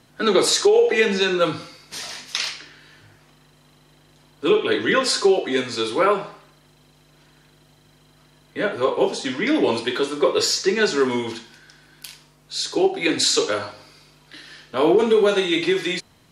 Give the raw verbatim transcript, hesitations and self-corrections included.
And they've got scorpions in them. They look like real scorpions as well. Yeah, they're obviously real ones because they've got the stingers removed. Scorpion sucker. Now I wonder whether you give these